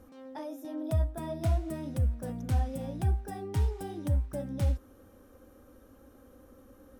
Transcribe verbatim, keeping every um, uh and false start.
А земля поляна, юбка твоя, юбка меня, юбка для...